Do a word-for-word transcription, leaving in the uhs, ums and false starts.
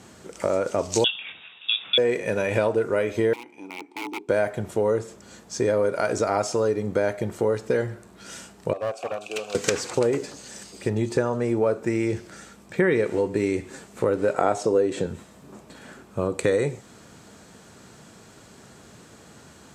uh, a book and I held it right here and I pulled it back and forth. See how it is oscillating back and forth there? Well, that's what I'm doing with this plate. Can you tell me what the period will be for the oscillation? Okay.